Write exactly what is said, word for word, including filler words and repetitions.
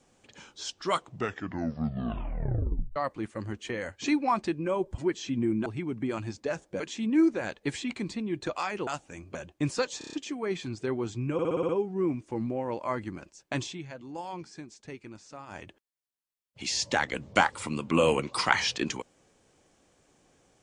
struck Beckett over the sharply from her chair. She wanted no p which she knew he would be on his deathbed, but she knew that if she continued to idle nothing bed. In such situations there was no room for moral arguments, and she had long since taken a side. He staggered back from the blow and crashed into